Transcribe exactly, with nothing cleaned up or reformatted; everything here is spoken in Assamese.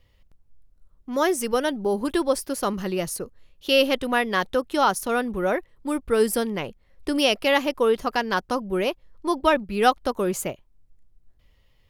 মই জীৱনত বহুতো বস্তু চম্ভালি আছোঁ, সেয়েহে তোমাৰ নাটকীয় আচৰণবোৰৰ মোৰ প্ৰয়োজন নাই। তুমি একেৰাহে কৰি থকা নাটকবোৰে মোক বৰ বিৰক্ত কৰিছে।